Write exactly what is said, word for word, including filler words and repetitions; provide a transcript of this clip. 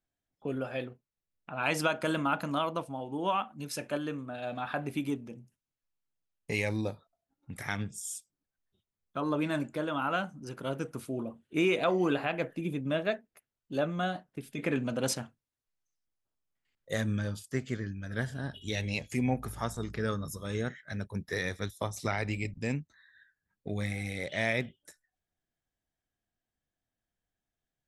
كله حلو. انا عايز بقى اتكلم معاك النهارده في موضوع نفسي اتكلم آه، مع حد فيه جدا. يلا، متحمس. يلا بينا نتكلم على ذكريات الطفولة. ايه اول حاجة بتيجي في دماغك لما تفتكر المدرسة؟ اما افتكر المدرسة، يعني في موقف حصل كده وانا صغير. انا كنت في الفصل عادي جدا وقاعد.